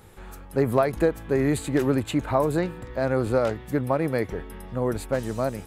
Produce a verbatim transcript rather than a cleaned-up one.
They've liked it. They used to get really cheap housing, and it was a good money maker. Nowhere to spend your money.